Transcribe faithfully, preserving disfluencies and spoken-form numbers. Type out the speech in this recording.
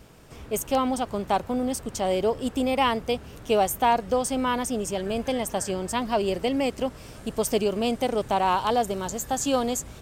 es que vamos a contar con un escuchadero itinerante que va a estar dos semanas inicialmente en la estación San Javier del metro y posteriormente rotará a las demás estaciones